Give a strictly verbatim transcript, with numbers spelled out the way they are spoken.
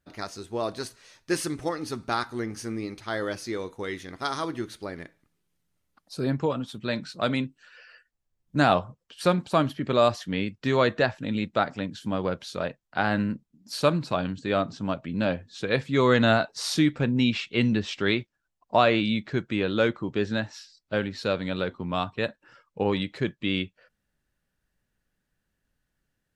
podcast as well, just this importance of backlinks in the entire S E O equation. How, how would you explain it? So the importance of links, I mean, now, sometimes people ask me, do I definitely need backlinks for my website? And sometimes the answer might be no. So if you're in a super niche industry, that is you could be a local business only serving a local market, or you could be